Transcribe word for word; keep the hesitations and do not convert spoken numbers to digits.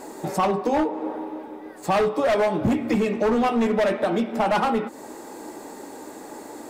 ফালতু ফালতু এবং ভিত্তিহীন অনুমান নির্ভর একটা মিথ্যা ডাহা